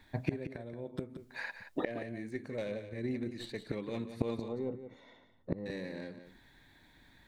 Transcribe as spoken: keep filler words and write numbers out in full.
أحكي لك على موقف، يعني ذكرى غريبة الشكل والله. وأنا صغير، آه،